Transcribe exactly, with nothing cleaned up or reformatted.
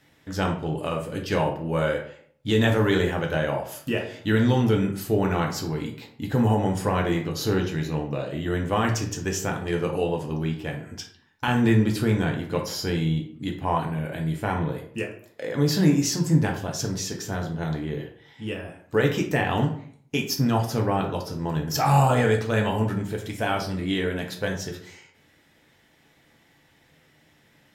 Example of a job where you never really have a day off. Yeah. You're in London four nights a week. You come home on Friday, you've got surgeries all day. You're invited to this, that and the other all over the weekend. And in between that, you've got to see your partner and your family. Yeah. I mean, it's, only, it's something daft like seventy-six thousand pounds a year. Yeah. Break it down, it's not a right lot of money. It's, oh, yeah, they claim one hundred fifty thousand pounds a year and expensive.